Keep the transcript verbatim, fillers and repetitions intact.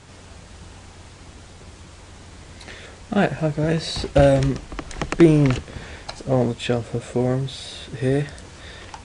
Alright, hi guys, um, been on the Chelford forums here,